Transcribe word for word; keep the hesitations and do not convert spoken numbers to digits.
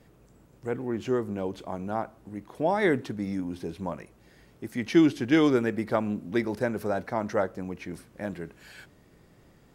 Federal Reserve notes are not required to be used as money. If you choose to do, then they become legal tender for that contract in which you've entered.